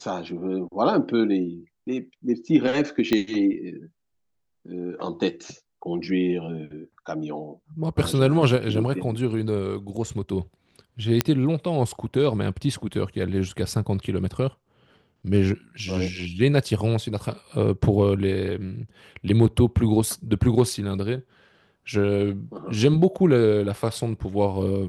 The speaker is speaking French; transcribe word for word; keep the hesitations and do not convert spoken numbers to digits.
Ça, je veux, voilà un peu les, les, les petits rêves que j'ai euh, euh, en tête. Conduire euh, camion. Moi, personnellement, j'ai- j'aimerais conduire une euh, grosse moto. J'ai été longtemps en scooter, mais un petit scooter qui allait jusqu'à cinquante kilomètres heure. Mais je- je- Ouais. j'ai une attirance une attra- euh, pour euh, les, les motos plus grosses, de plus grosse cylindrée. Je, Uh-huh. J'aime beaucoup le- la façon de pouvoir euh,